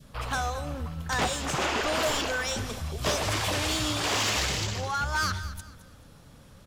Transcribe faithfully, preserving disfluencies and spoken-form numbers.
Cone ice flavoring with cream. Voila!